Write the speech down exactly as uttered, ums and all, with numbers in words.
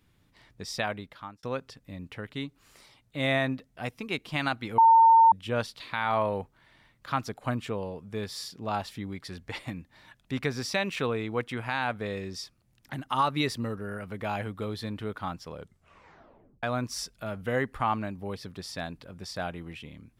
the Saudi consulate in Turkey. And I think it cannot be overstated just how consequential this last few weeks has been. Because essentially what you have is an obvious murder of a guy who goes into a consulate, silence a very prominent voice of dissent of the Saudi regime.